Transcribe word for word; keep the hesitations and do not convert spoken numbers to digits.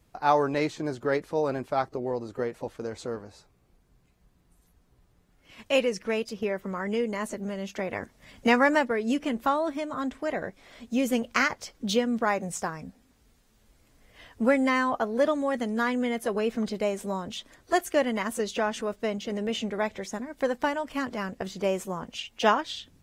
Our nation is grateful, and in fact the world is grateful for their service. It is great to hear from our new NASA administrator. Now remember, you can follow him on Twitter using at Jim Bridenstine. We're now a little more than nine minutes away from today's launch. Let's go to NASA's Joshua Finch in the Mission Director Center for the final countdown of today's launch. Josh?